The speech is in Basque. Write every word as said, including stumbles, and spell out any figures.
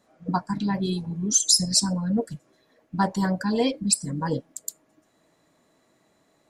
Bakarlariei buruz zer esango genuke? Batean kale, bestean bale.